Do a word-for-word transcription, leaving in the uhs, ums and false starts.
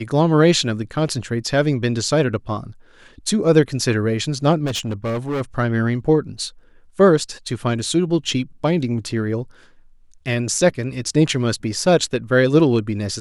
agglomeration of the concentrates having been decided upon. Two other considerations not mentioned above were of primary importance. First, to find a suitable cheap binding material, and second, its nature must be such that very little would be necessary